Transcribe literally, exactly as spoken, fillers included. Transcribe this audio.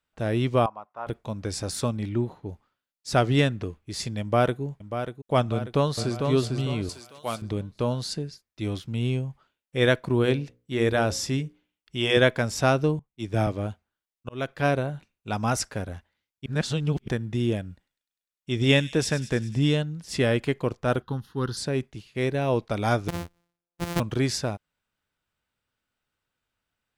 te iba a matar con desazón y lujo, sabiendo, y sin embargo, embargo cuando entonces, Dios mío, cuando entonces, Dios mío, era cruel y era así, y era cansado y daba, no la cara, la máscara, y eso no entendían, y dientes entendían si hay que cortar con fuerza y tijera o taladro, con risa.